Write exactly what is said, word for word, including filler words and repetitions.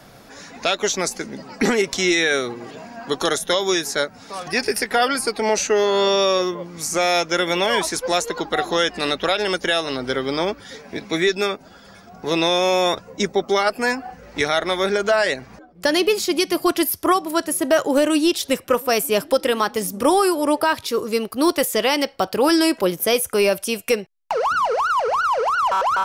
Також які використовуються. Діти цікавляться, тому що за деревиною всі з пластику переходять на натуральні матеріали, на деревину. Відповідно, воно і поплатне, і гарно виглядає. Та найбільше діти хочуть спробувати себе у героїчних професіях – потримати зброю у руках чи увімкнути сирени патрульної поліцейської автівки.